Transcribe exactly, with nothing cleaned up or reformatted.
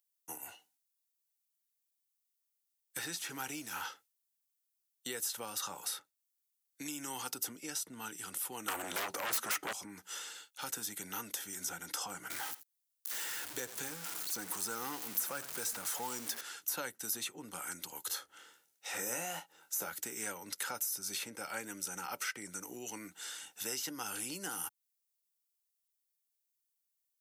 Es ist für Marina. Jetzt war es raus. Nino hatte zum ersten Mal ihren Vornamen laut ausgesprochen, hatte sie genannt wie in seinen Träumen. Beppe, sein Cousin und zweitbester Freund, zeigte sich unbeeindruckt. »Hä?« sagte er und kratzte sich hinter einem seiner abstehenden Ohren. »Welche Marina?«